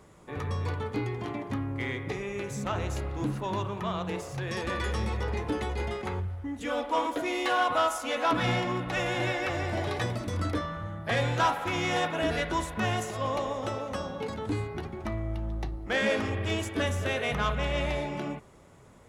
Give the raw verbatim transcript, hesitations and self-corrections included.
Que esa es tu forma de ser. Yo confiaba ciegamente en la fiebre de tus besos. Mentiste serenamente.